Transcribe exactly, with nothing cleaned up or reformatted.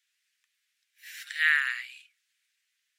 Vrij.